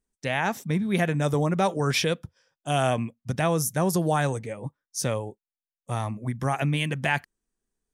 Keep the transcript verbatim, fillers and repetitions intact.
staff. Maybe we had another one about worship, um, but that was that was a while ago. So um, we brought Amanda back